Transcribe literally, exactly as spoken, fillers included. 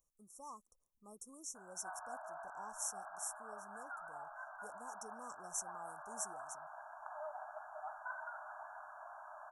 In fact, my tuition was expected to offset the school's milk bill, yet that did not lessen my enthusiasm.